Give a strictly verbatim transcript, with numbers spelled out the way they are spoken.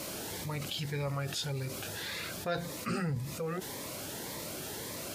Might keep it, I might sell it. But